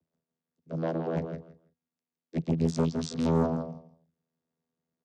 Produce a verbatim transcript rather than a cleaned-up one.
No matter what, we can do something small.